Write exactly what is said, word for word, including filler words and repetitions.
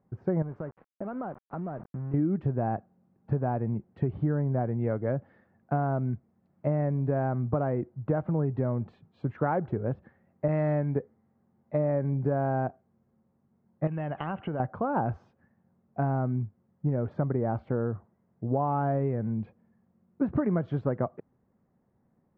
this thing, and it's like, and I'm not I'm not new to that to that in to hearing that in yoga, um, and um, but I definitely don't subscribe to it, and and uh, and then after that class, um, you know, somebody asked her why, and it was pretty much just like a,